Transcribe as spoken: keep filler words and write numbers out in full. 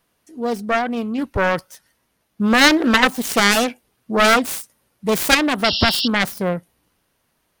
Was born in Newport, Monmouthshire, Wales, the son of a postmaster.